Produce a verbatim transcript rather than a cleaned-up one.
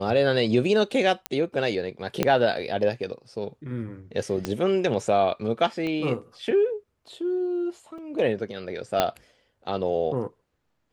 あれだね、指の怪我って良くないよね。まあ、怪我だ、あれだけど、そう。うん。いや、そう、自分でもさ、昔、うん。中、中さんぐらいの時なんだけどさ、あの、うん。